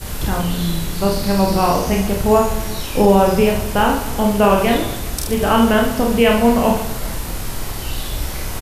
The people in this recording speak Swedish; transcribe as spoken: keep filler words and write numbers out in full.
kan, vad som kan vara bra att tänka på och veta om dagen. Lite allmänt om demon och